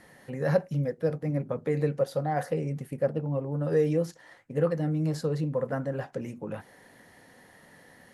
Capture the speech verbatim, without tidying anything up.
realidad y meterte en el papel del personaje, identificarte con alguno de ellos. Y creo que también eso es importante en las películas.